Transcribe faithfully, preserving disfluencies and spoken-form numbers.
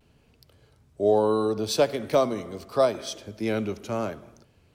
or the second coming of Christ at the end of time,